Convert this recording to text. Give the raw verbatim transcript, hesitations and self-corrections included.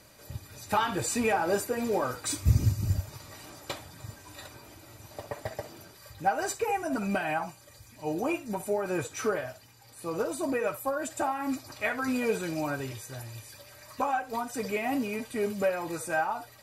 It's time to see how this thing works. Now this came in the mail a week before this trip, so this will be the first time ever using one of these things. But once again, YouTube bailed us out,